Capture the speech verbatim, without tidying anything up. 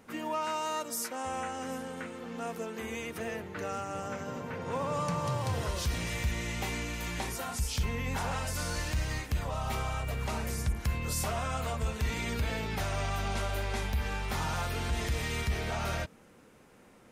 You are the Son of the living God. Oh, Jesus, Jesus, I believe you are the Christ, the Son of the living God. I believe it. I